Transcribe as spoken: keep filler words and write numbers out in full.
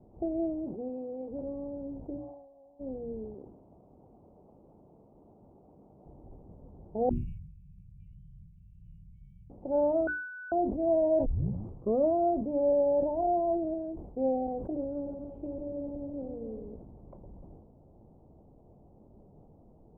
Убираю все ключи.